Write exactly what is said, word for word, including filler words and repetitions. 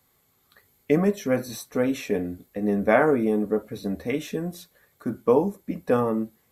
Image registration and invariant representations could both be done